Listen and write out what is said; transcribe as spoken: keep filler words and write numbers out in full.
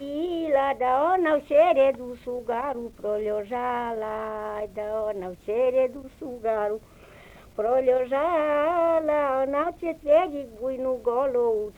La da ona u seredu sugaru proljožala, da ona u seredu sugaru proljožala, ona će tvegi bujnu golovu